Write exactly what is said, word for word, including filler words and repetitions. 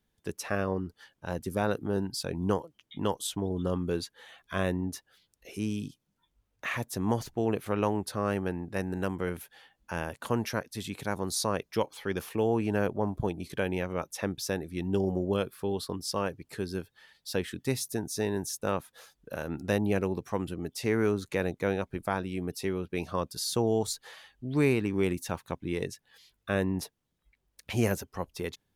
the town uh, development, so not not small numbers, and he had to mothball it for a long time, and then the number of uh, contractors you could have on site dropped through the floor. You know, at one point you could only have about ten percent of your normal workforce on site because of social distancing and stuff. Um, then you had all the problems with materials getting going up in value, materials being hard to source. Really, really tough couple of years. And he has a property